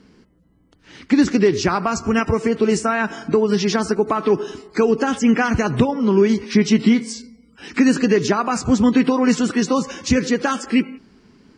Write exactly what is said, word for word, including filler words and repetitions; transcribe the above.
Credeți că degeaba spunea profetul Isaia douăzeci și șase cu patru, căutați în cartea Domnului și citiți? Credeți că degeaba a spus Mântuitorul Iisus Hristos, cercetați